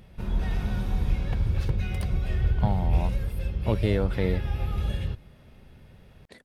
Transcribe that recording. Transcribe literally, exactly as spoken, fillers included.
อ๋อโอเคโอเค